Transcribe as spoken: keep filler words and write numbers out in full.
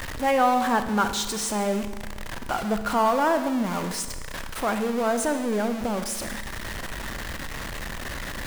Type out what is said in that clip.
They all had much to say, but the caller the most, for he was a real boaster.